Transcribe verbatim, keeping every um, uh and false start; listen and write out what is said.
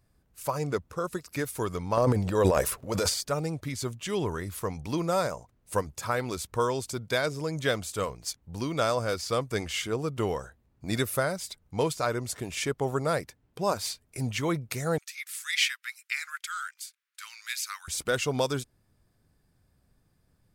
Find the perfect gift for the mom in your life with a stunning piece of jewelry from Blue Nile. From timeless pearls to dazzling gemstones, Blue Nile has something she'll adore. Need it fast? Most items can ship overnight. Plus, enjoy guaranteed free shipping and returns. Don't miss our special Mother's